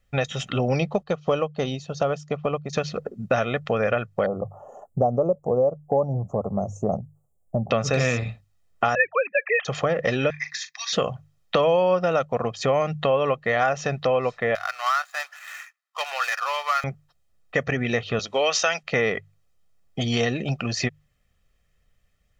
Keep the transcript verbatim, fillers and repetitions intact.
Eso es lo único que fue lo que hizo, ¿sabes qué fue lo que hizo? Es darle poder al pueblo, dándole poder con información. Entonces, okay. haz de cuenta que eso fue, él lo expuso, toda la corrupción, todo lo que hacen, todo lo que no hacen, cómo le roban, qué privilegios gozan, que y él inclusive